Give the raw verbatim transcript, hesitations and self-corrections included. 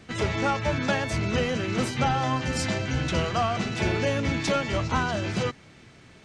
The compliments and meaningless nouns. Turn on, tune in, turn your eyes around.